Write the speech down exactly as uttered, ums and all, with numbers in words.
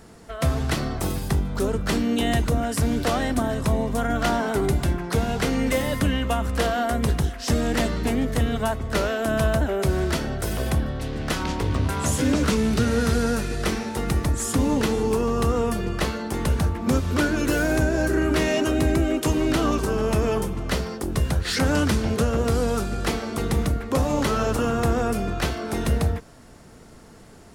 Көркіңе көзім тоймай құлпырған, көгінде гүл бақтың, жүрекпен тіл қаттың. Сүйгіңді суым, мөп-мөлдір менің тұнығым, жанымды бауладың.